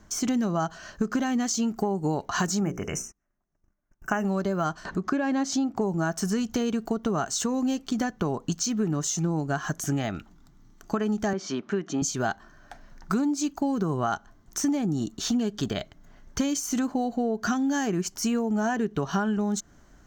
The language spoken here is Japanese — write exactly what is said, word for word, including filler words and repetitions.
するのはウクライナ侵攻後初めてです。会合では、ウクライナ侵攻が続いていることは衝撃だと一部の首脳が発言。これに対しプーチン氏は、軍事行動は常に悲劇で、停止する方法を考える必要があると反論し、